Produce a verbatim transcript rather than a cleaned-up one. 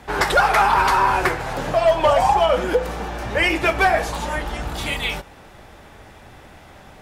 Come on! Oh my God! He's the best! Are you kidding?